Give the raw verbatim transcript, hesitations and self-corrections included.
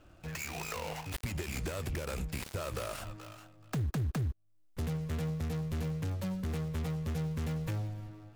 Uno, fidelidad garantizada.